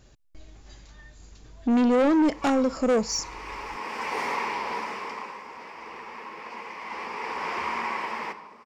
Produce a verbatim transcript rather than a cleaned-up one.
Миллионы алых роз.